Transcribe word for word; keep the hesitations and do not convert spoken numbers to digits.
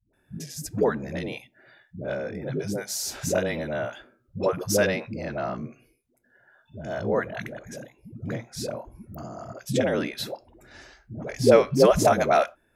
It's important in any uh, in a business setting, in a political setting, in um, uh, or an academic setting. Okay, so uh, it's generally useful. Okay, so so let's talk about